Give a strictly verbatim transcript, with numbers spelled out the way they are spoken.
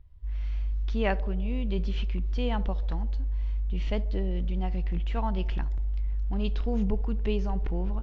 qui a connu des difficultés importantes du fait d'une agriculture en déclin. On y trouve beaucoup de paysans pauvres